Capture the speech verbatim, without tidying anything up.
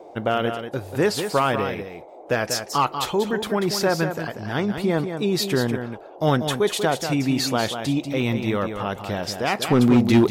about it this Friday. That's October twenty-seventh at nine p.m. Eastern on twitch dot t v slash D A N D R podcast. That's when we do